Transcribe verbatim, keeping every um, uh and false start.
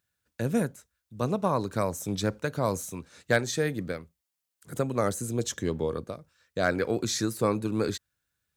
Evet, bana bağlı kalsın, cepte kalsın. Yani şey gibi, zaten bu narsizme çıkıyor bu arada. Yani o ışığı söndürme, ışı-